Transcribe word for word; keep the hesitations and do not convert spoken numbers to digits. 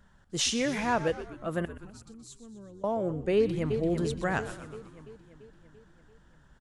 The sheer habit of an accustomed swimmer alone bade him hold his breath.